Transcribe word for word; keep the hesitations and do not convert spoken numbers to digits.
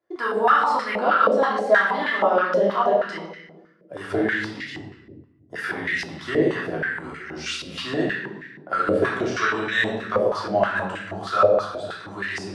de voir son école comme ça allait servir euh, le territoire d'à côté. Il a fallu justifier. Il a fallu justifier, il a fallu le justifier. Euh, le fait que je sois donné n'était pas forcément un atout pour ça, parce que ça pouvait laisser